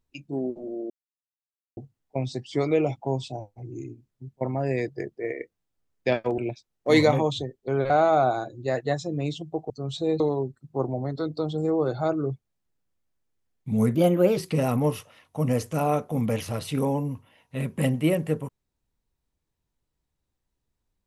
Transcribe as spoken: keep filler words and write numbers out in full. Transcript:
y tu concepción de las cosas y tu forma de, de, de, de abordarlas. Oiga, Correcto. José, de ¿verdad? Ya, ya se me hizo un poco, entonces, por momento entonces debo dejarlo. Muy bien, Luis, quedamos con esta conversación eh, pendiente.